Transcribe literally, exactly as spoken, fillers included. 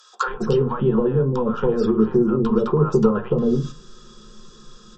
Украинские военные положили свою жизнь за то, чтобы остановить